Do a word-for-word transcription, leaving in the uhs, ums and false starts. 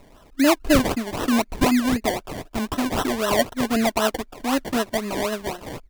No person has seen upon her deck until she arrived within about a quarter of a mile of us.